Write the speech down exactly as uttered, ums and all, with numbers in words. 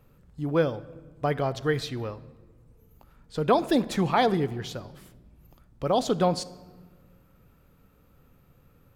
You will. By God's grace, you will. So don't think too highly of yourself, but also don't